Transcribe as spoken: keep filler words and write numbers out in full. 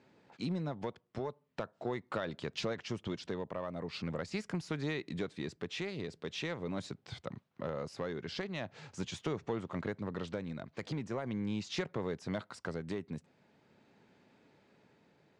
Именно вот по такой кальке. Человек чувствует, что его права нарушены в российском суде, идет в ЕСПЧ, и ЕСПЧ выносит там, э, свое решение, зачастую в пользу конкретного гражданина. Такими делами не исчерпывается, мягко сказать, деятельность